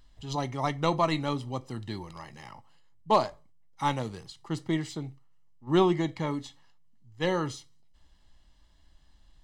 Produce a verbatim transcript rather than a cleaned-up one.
Just like like nobody knows what they're doing right now. But I know this. Chris Petersen, really good coach. There's